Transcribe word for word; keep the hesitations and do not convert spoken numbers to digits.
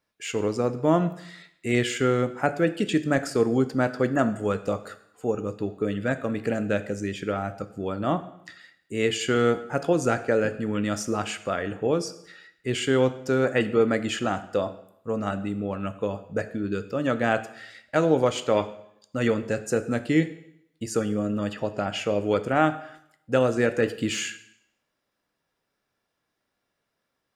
sorozatban, és hát ő egy kicsit megszorult, mert hogy nem voltak forgatókönyvek, amik rendelkezésre álltak volna, és hát hozzá kellett nyúlni a slush pile-hoz, és ő ott egyből meg is látta Ronald D. Moore-nak a beküldött anyagát, elolvasta, nagyon tetszett neki, iszonyúan nagy hatással volt rá, de azért egy kis